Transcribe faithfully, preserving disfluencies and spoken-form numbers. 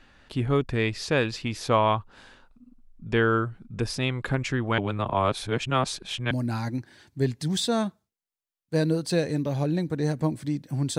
Quixote says he saw they're the same country when the Monarken. Vil du så være nødt til at ændre holdning på det her punkt, fordi hun